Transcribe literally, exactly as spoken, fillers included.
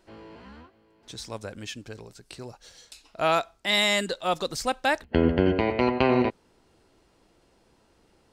Just love that mission pedal. It's a killer. Uh, and I've got the slap back.